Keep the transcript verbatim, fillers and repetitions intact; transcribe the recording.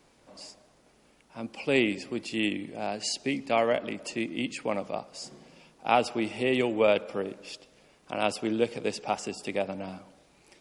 And please, would you uh, speak directly to each one of us as we hear your word preached and as we look at this passage together now.